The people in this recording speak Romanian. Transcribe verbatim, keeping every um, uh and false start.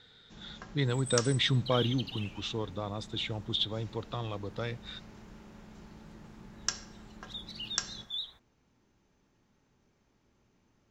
Bine, uite, avem și un pariu cu Nicușor, Dan, astăzi și eu am pus ceva important la bătaie.